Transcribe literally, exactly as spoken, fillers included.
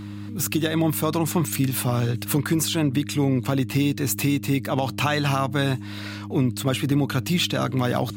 Es geht ja immer um Förderung von Vielfalt, von künstlerischer Entwicklung, Qualität, Ästhetik, aber auch Teilhabe und zum Beispiel Demokratie stärken war ja auch